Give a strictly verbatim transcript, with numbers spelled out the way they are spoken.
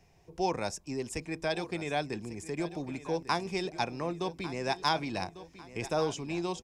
Porras y del secretario general del Ministerio Público, Ángel Arnoldo Pineda Ávila. Estados Unidos